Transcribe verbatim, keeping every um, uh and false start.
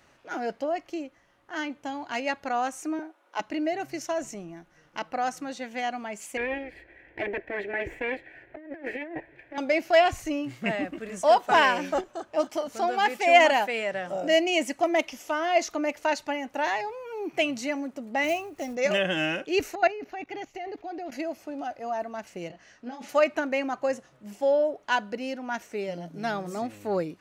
Não, eu tô aqui. Ah, então, aí a próxima, a primeira eu fiz sozinha. A próxima já vieram mais seis, aí depois mais seis. Também foi assim. É, por isso que Opa, eu falei. Eu tô, sou uma feira. uma feira. Denise, como é que faz? Como é que faz para entrar? Eu não entendia muito bem, entendeu? Uhum. E foi, foi crescendo. Quando eu vi, eu, fui uma, eu era uma feira. Não foi também uma coisa, vou abrir uma feira. Não, não Sim. foi.